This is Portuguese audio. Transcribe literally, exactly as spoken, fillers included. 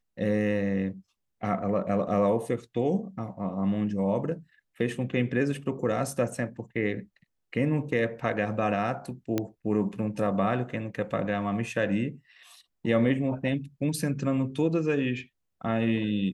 é, a, ela, ela, ela ofertou a, a a mão de obra, fez com que empresas procurassem, tá sempre porque quem não quer pagar barato por, por, por um trabalho, quem não quer pagar uma mixaria, e ao mesmo tempo concentrando todas as, as,